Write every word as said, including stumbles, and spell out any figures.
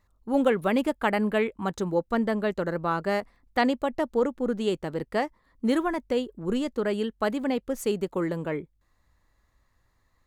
உங்கள் வணிகக் கடன்கள் மற்றும் ஒப்பந்தங்கள் தொடர்பாக தனிப்பட்ட பொறுப்புறுதியைத் தவிர்க்க, நிறுவனத்தை உரிய துறையில் பதிவிணைப்பு செய்து கொள்ளுங்கள்.